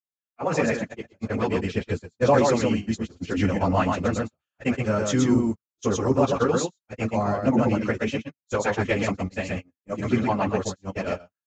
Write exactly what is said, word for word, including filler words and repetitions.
I want to say that there will be a big shift because there's already so many resources, I'm sure you know, online to learn. I think the two sort of roadblocks or hurdles, I think, are number one, the accreditation. So actually getting something saying, you know, completely online course, you don't get a